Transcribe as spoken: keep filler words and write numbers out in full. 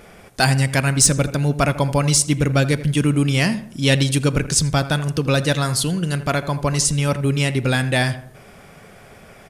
Tak hanya karena bisa bertemu para komponis di berbagai penjuru dunia, Yadi juga berkesempatan untuk belajar langsung dengan para komponis senior dunia di Belanda.